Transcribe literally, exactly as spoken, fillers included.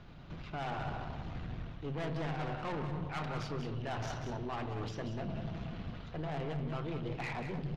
فإذا جاء القول عن رسول الله صلى الله عليه وسلم فلا ينبغي لأحد